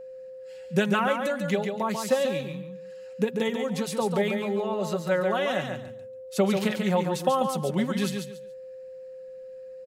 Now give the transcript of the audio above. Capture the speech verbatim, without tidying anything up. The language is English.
denied their guilt by saying that they were just obeying the laws of their land, so we can't be held responsible. We were just